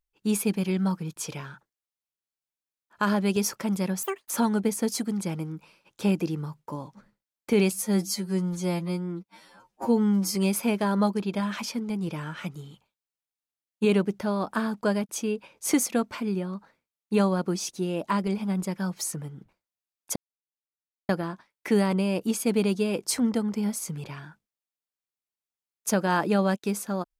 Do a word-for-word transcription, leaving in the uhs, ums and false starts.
이세벨을 먹을지라. 아합에게 속한 자로 성읍에서 죽은 자는 개들이 먹고 들에서 죽은 자는 공중의 새가 먹으리라 하셨느니라 하니, 예로부터 아합과 같이 스스로 팔려 여호와 보시기에 악을 행한 자가 없음은 저가 그 안에 이세벨에게 충동되었음이라. 저가 여호와께서